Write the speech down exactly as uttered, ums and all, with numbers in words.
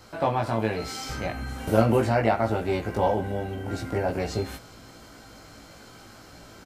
Thomas Augeris, ya. Kebetulan gue di sana diangkat sebagai ketua umum disiplin agresif.